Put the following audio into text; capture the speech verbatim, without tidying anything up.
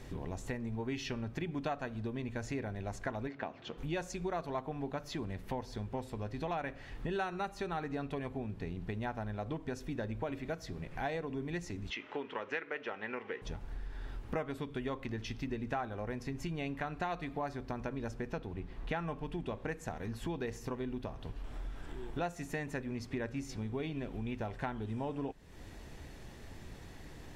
La standing ovation tributatagli domenica sera nella Scala del Calcio gli ha assicurato la convocazione e forse un posto da titolare nella nazionale di Antonio Conte, impegnata nella doppia sfida di qualificazione a Euro duemilasedici contro Azerbaigian e Norvegia. Proprio sotto gli occhi del C T dell'Italia, Lorenzo Insigne ha incantato i quasi ottantamila spettatori che hanno potuto apprezzare il suo destro vellutato. L'assistenza di un ispiratissimo Higuaín, unita al cambio di modulo,